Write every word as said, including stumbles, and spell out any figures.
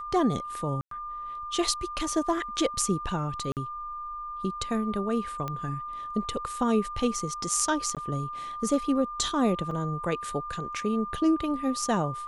done it for? Just because of that gypsy party?" He turned away from her and took five paces decisively, as if he were tired of an ungrateful country, including herself.